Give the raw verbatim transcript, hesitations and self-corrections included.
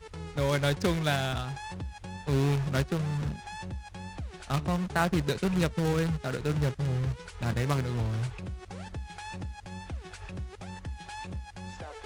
Rồi nói chung là ừ nói chung à không, tao thì đợi tốt nghiệp thôi, tao đợi tốt nghiệp thôi là lấy bằng được rồi.